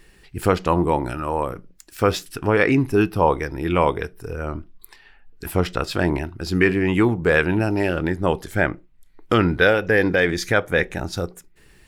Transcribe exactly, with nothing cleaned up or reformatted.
i första omgången. Och först var jag inte uttagen i laget eh, det första svängen. Men sen blev det ju en jordbävning där nere nittonhundraåttiofem under den Davis Cup-veckan. Så att